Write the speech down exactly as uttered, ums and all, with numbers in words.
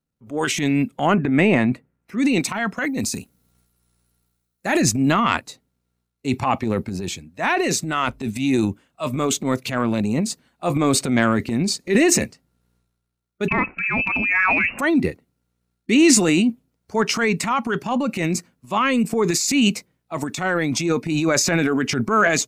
abortion on demand through the entire pregnancy. That is not a popular position. That is not the view of most North Carolinians, of most Americans. It isn't. But they framed it. Beasley portrayed top Republicans vying for the seat of retiring G O P U S Senator Richard Burr as